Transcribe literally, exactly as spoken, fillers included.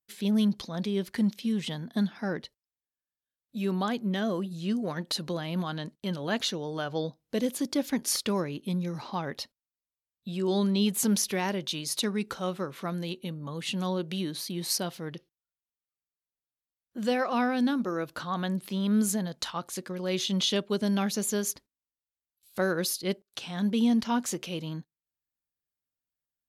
feeling plenty of confusion and hurt. You might know you weren't to blame on an intellectual level, but it's a different story in your heart. You'll need some strategies to recover from the emotional abuse you suffered. There are a number of common themes in a toxic relationship with a narcissist. First, it can be intoxicating.